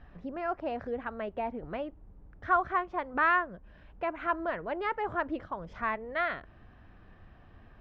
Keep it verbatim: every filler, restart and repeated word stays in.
ที่ไม่โอเคคือทำไมแกถึงไม่เข้าข้างฉันบ้างแกทำเหมือนว่าเนี่ยเป็นความผิดของฉันน่ะ